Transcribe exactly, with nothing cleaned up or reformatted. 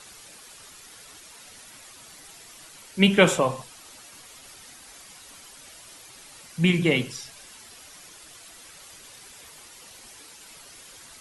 Microsoft, Bill Gates.